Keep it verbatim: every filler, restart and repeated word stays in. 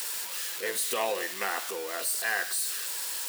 Installing macOS X.